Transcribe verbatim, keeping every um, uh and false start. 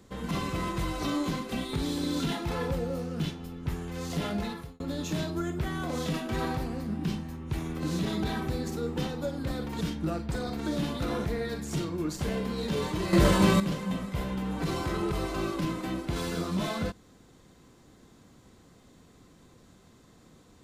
Locked up in your head, so steady again. Come on.